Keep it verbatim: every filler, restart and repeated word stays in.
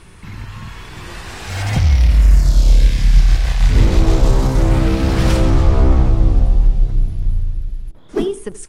Please subscribe.